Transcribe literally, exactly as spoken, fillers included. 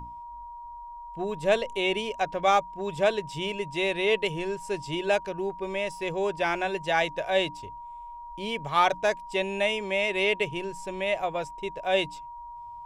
पुझल एरी अथवा पुझल झील जे रेड हिल्स झीलक रूपमे सेहो जानल जाइत अछि, ई भारतक चेन्नइमे रेड हिल्समे अवस्थित अछि।